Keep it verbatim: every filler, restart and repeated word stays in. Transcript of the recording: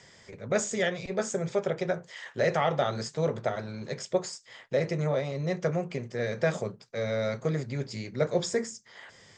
كده. بس يعني ايه، بس من فتره كده لقيت عرض على الستور بتاع الاكس بوكس، لقيت ان هو ايه، ان انت ممكن ت- تاخد كول اوف ديوتي بلاك اوبس ستة